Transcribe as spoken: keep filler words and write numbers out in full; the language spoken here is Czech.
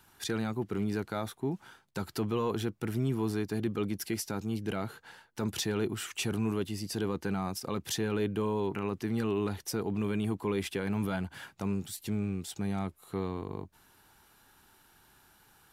přijali nějakou první zakázku, tak to bylo, že první vozy tehdy belgických státních drah tam přijeli už v červnu dva tisíce devatenáct, ale přijeli do relativně lehce obnoveného kolejiště a jenom ven. Tam s tím jsme nějak